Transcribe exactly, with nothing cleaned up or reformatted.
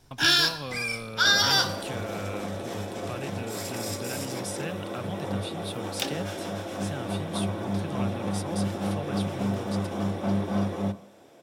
Un point d'or euh, Magic, euh, pour, pour parler de, de, de la mise en scène. Avant d'être un film sur le skate, c'est un film sur l'entrée dans l'adolescence et la formation de l'identité.